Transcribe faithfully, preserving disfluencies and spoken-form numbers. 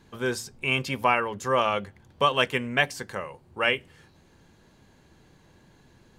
this antiviral drug, but like in Mexico, right?